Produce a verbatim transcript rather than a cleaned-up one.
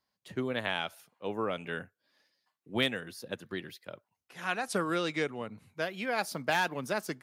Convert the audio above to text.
two and a half over under winners at the Breeders' Cup. God, that's a really good one. That you asked some bad ones. That's a